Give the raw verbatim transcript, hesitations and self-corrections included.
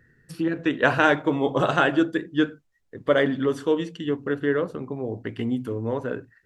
Fíjate, ajá, como, ajá, yo te, yo, para el- los hobbies que yo prefiero son como pequeñitos, ¿no? O sea,